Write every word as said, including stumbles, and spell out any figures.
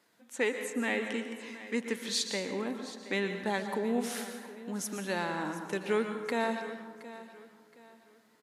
die Sitzneigung wieder verstellen, weil bergauf muss man äh, den Rücken